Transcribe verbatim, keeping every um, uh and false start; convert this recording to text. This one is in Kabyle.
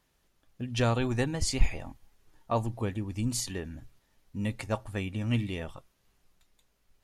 Lğar-iw d amasiḥi, aḍewwal-iw d ineslem, nekk d aqbayli i lliɣ.